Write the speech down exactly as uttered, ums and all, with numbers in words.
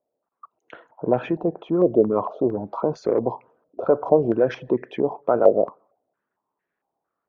L'architecture demeure souvent très sobre, très proche de l'architecture pallava.